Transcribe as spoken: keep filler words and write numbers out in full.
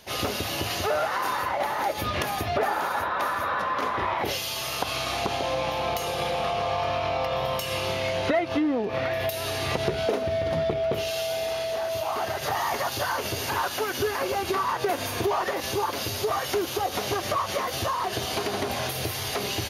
Thank you. Everything you got, what is what, what you say, the fucking thing.